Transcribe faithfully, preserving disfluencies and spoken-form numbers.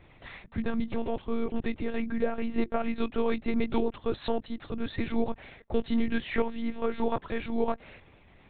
Plus d'un million d'entre eux ont été régularisés par les autorités, mais d'autres, sans titre de séjour, continuent de survivre jour après jour.